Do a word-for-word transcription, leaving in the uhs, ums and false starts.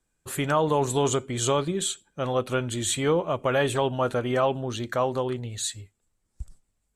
Al final dels dos episodis, en la transició apareix el material musical de l'inici.